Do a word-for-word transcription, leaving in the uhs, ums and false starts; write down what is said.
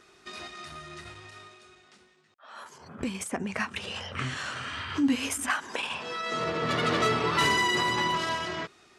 Bésame, Gabriel. Bésame.